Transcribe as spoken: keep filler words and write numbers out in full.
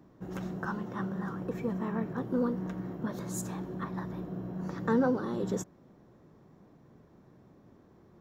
Comment down below if you have ever gotten one with a stem. I love it. I don't know why, I just